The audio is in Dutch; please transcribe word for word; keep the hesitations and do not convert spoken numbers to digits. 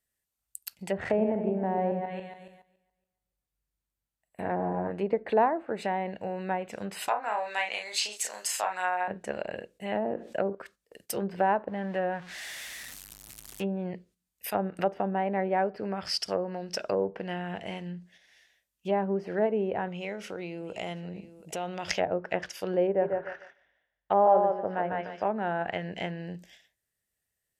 Degene die mij, uh, die er klaar voor zijn om mij te ontvangen, om mijn energie te ontvangen, de, hè, ook het ontwapenende in, van wat van mij naar jou toe mag stromen om te openen. En ja, who's ready? I'm here for you. En dan mag jij ook echt volledig alles van mij ontvangen. En, en